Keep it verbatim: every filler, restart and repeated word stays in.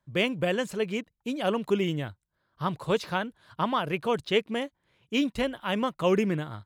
Bank balance ᱞᱟᱹᱜᱤᱫ ᱤᱧ ᱟᱞᱚᱢ ᱠᱩᱞᱤᱭᱤᱧᱟ ᱾ ᱟᱢ ᱠᱷᱚᱡ ᱠᱷᱟᱱ ᱟᱢᱟᱜ ᱨᱮᱠᱚᱨᱰ ᱪᱮᱠ ᱢᱮ ᱾ ᱤᱧ ᱴᱷᱮᱱ ᱟᱭᱢᱟ ᱠᱟᱹᱣᱰᱤ ᱢᱮᱱᱟᱜᱼᱟ ᱾